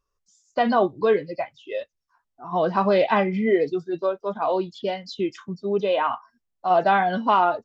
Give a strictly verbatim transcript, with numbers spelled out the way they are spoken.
三到五个人的感觉，然后他会按日就是多多少欧一天去出租这样。呃，当然的话，